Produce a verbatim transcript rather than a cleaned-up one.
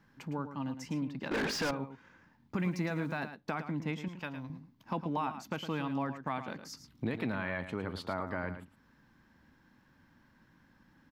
to work on a team together. So putting together that documentation can help a lot, especially on large projects. Nick and I actually have a style guide